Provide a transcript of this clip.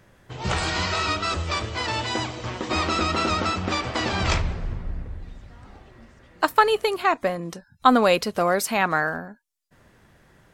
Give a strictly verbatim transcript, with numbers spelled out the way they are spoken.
A funny thing happened on the way to Thor's hammer.